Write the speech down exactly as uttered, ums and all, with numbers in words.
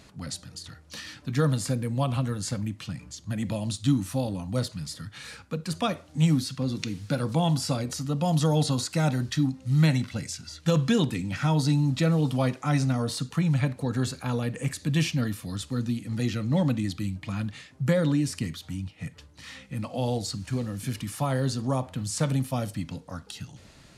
Westminster. The Germans sent in one hundred seventy planes. Many bombs do fall on Westminster, but despite new, supposedly better bomb sites, the bombs are also scattered to many places. The building housing General Dwight Eisenhower's Supreme Headquarters Allied Expeditionary Force, where the invasion of Normandy is being planned, barely escapes being hit. In all, some two hundred fifty fires erupt and seventy-five people are killed.